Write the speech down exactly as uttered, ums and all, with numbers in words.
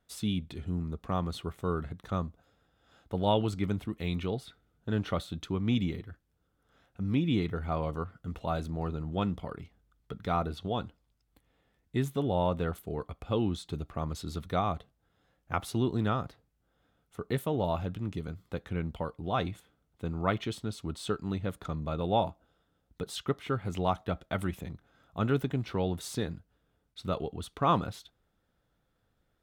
seed to whom the promise referred had come. The law was given through angels and entrusted to a mediator. A mediator, however, implies more than one party, but God is one. Is the law, therefore, opposed to the promises of God? Absolutely not. For if a law had been given that could impart life, then righteousness would certainly have come by the law. But Scripture has locked up everything under the control of sin, so that what was promised